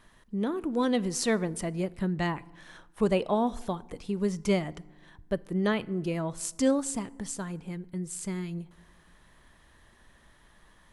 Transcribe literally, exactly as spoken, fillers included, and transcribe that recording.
Not one of his servants had yet come back, for they all thought that he was dead. But the nightingale still sat beside him and sang.